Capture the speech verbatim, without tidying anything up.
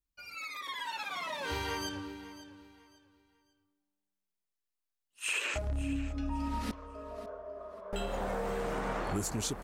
Listener support.